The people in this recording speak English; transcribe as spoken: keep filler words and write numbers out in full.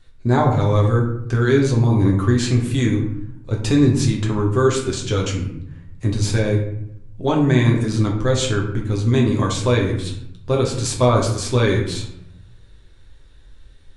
Now, however, there is among an increasing few a tendency to reverse this judgment and to say, one man is an oppressor because many are slaves. Let us despise the slaves.